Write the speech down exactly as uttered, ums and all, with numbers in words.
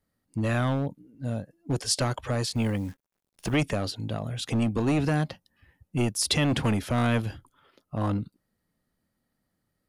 Now, uh, with the stock price nearing three thousand dollars, can you believe that? It's ten twenty-five on